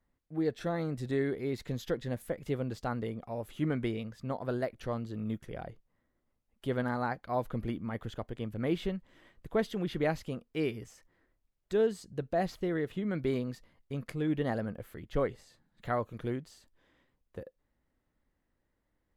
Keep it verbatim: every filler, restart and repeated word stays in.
we are trying to do is construct an effective understanding of human beings, not of electrons and nuclei. Given our lack of complete microscopic information, the question we should be asking is, does the best theory of human beings include an element of free choice? Carroll concludes that